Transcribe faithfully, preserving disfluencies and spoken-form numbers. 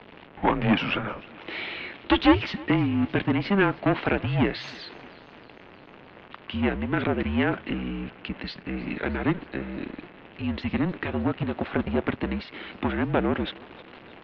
Bon dia, Susana. Tots ells eh, perteneixen a cofradies, que a mi m'agradaria eh, que des, eh, anaren eh, i ens digueren cada un a quina cofradia perteneix. Posarem valor les